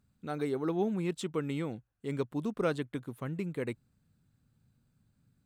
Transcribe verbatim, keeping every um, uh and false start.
நாங்க எவ்வளவோ முயற்சி பண்ணியும் எங்க புது பிராஜக்டுக்கு ஃபண்டிங் கிடை